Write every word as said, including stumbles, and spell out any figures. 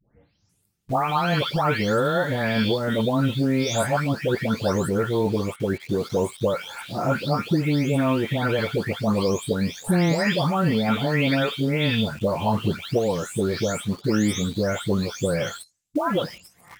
I am a tiger, and wearing the onesie. I have my face uncovered. There's a little bit of a face to it, folks, but uh, on T V, you know, you kind of got to think of some of those things. And behind me, I'm hanging out in the haunted forest, so you've got some trees and grasslands there. Lovely.